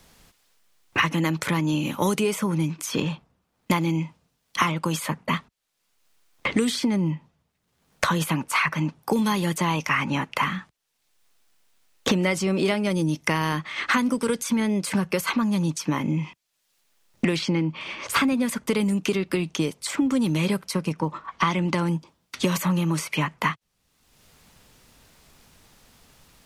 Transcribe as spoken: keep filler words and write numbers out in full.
막연한 불안이 어디에서 오는지 나는 알고 있었다. 루시는 더 이상 작은 꼬마 여자아이가 아니었다. 김나지움 일 학년이니까 한국으로 치면 중학교 삼 학년이지만 루시는 사내 녀석들의 눈길을 끌기에 충분히 매력적이고 아름다운 여성의 모습이었다.